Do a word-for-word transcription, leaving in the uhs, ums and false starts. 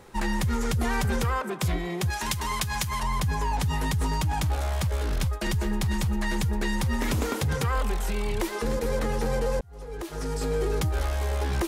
Gravity. Gravity.